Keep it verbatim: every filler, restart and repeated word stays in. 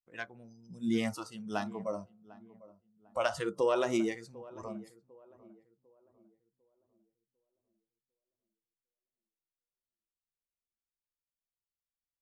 Era como un lienzo así en blanco para, para hacer todas las ideas que se me ocurran.